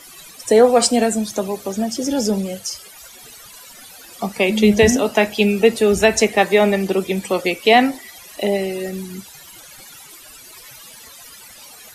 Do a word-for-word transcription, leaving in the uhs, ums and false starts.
Chcę ją właśnie razem z Tobą poznać i zrozumieć. Okej, okay, czyli to jest o takim byciu zaciekawionym drugim człowiekiem.